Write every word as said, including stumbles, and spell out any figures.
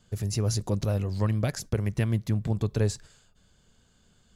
defensivas en contra de los running backs. Permitían veintiuno punto tres